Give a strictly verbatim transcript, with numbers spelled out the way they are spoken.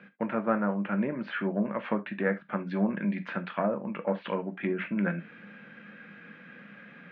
Unter seiner Unternehmensführung erfolgte die Expansion in die zentral- und osteuropäischen Länder.